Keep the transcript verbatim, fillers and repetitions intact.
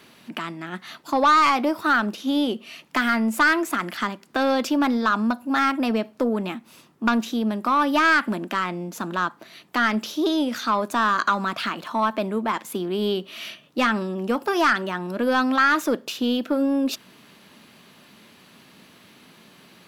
กันนะเพราะว่าด้วยความที่การสร้างสรรค์คาแรคเตอร์ที่มันล้ำมากๆในเว็บตูนเนี่ยบางทีมันก็ยากเหมือนกันสำหรับการที่เขาจะเอามาถ่ายทอดเป็นรูปแบบซีรีส์อย่างยกตัวอย่างอย่างเรื่องล่าสุดที่เพิ่ง